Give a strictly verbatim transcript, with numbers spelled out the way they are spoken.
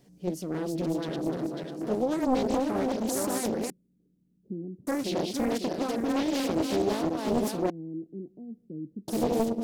his roasting lamb. The Lord amended his Cyrus, King of Persia, turned the proclamation throughout his realm, and also to